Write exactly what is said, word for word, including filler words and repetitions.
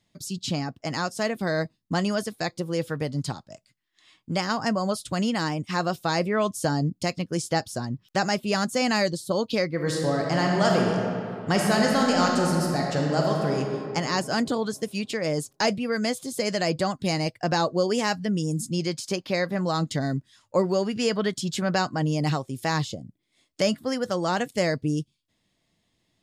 champ, and outside of her, money was effectively a forbidden topic. Now I'm almost twenty-nine, have a five-year-old son, technically stepson, that my fiance and I are the sole caregivers for, and I'm loving it. My son is on the autism spectrum, level three, and as untold as the future is, I'd be remiss to say that I don't panic about will we have the means needed to take care of him long-term, or will we be able to teach him about money in a healthy fashion. Thankfully, with a lot of therapy,